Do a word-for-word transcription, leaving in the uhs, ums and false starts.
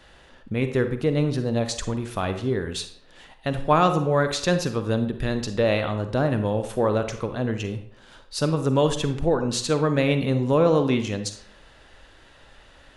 made their beginnings in the next twenty-five years. And while the more extensive of them depend today on the dynamo for electrical energy, some of the most important still remain in loyal allegiance